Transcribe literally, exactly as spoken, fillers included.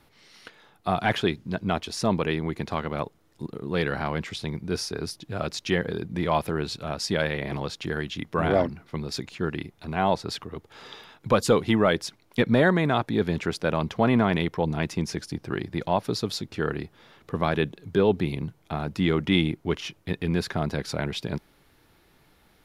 Uh, actually, n- not just somebody, and we can talk about l- later how interesting this is. Uh, it's Jer- the author is uh, C I A analyst Jerry G. Brown right. from the Security Analysis Group. But so he writes, it may or may not be of interest that on the twenty-ninth of April nineteen sixty-three, the Office of Security provided Bill Bean, uh, D O D, which in, in this context I understand